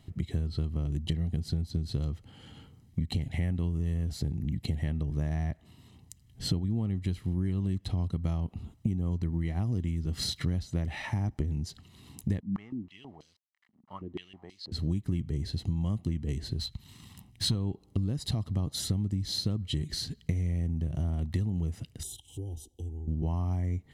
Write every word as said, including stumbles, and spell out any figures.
because of uh, the general consensus of you can't handle this and you can't handle that. So we want to just really talk about, you know, the realities of stress that happens that men deal with on a daily basis, weekly basis, monthly basis. So let's talk about some of these subjects and uh, dealing with stress and why